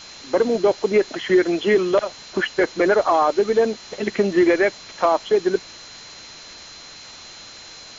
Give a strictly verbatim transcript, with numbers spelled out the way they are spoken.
bir ming dokuz yüz yetmiş birinji ýylda Kuşdekmeler ady bilen ilkinji gerek tapşy edilip